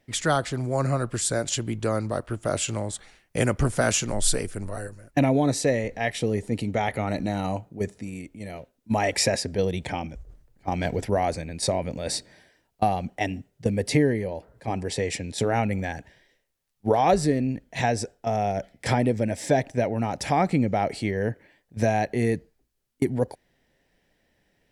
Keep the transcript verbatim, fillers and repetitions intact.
extraction one hundred percent should be done by professionals in a professional, safe environment. And I want to say, actually thinking back on it now with the, you know, my accessibility comment, comment with rosin and solventless, um, and the material conversation surrounding that, rosin has a kind of an effect that we're not talking about here, that it, it requires